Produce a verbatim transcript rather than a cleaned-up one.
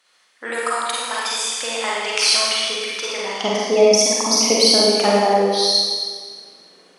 Le canton participait à l'élection du député de la quatrième circonscription du Calvados.